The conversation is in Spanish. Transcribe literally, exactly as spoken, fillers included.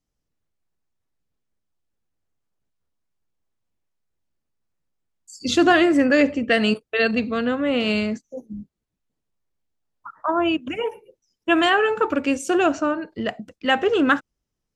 Yo también siento que es Titanic, pero tipo, no me... Ay, ¿ves? Pero me da bronca porque solo son la, la peli más